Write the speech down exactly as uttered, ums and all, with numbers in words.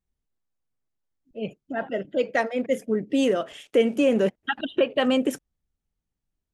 Está perfectamente esculpido. Te entiendo, está perfectamente